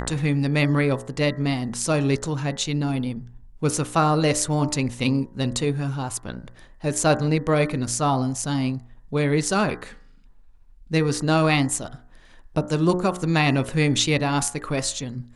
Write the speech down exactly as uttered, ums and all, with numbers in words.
to whom the memory of the dead man, so little had she known him, was a far less haunting thing than to her husband, had suddenly broken a silence, saying, "Where is Oak?" There was no answer, but the look of the man of whom she had asked the question,